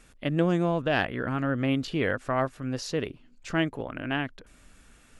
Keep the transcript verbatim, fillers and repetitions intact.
And knowing all that, your honor remained here, far from the city, tranquil and inactive.